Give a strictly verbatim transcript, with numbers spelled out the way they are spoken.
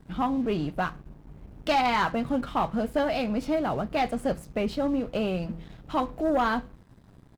ห้องบรีฟอะแกเป็นคนขอเพอร์เซอร์เองไม่ใช่เหรอว่าแกจะเสิร์ฟสเปเชียลมิลเองเพราะกลัว